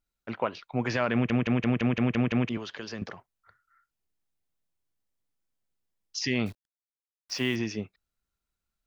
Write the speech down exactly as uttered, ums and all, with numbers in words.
Tal cual, como que se abre mucho, mucho, mucho, mucho, mucho, mucho, mucho, mucho y busca el centro. Sí, sí, sí, sí.